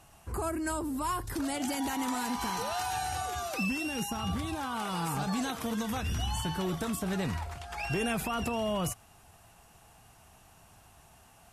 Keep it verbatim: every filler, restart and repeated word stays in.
Cornovac merge în Danemarca. Bine, Sabina! Sabina Cornovac. Să căutăm să vedem. Bine, Fatos!